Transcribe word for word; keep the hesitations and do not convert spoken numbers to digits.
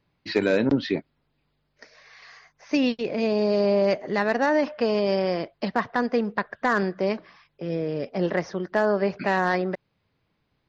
dice la denuncia. Sí, eh, la verdad es que es bastante impactante eh, el resultado de esta investigación.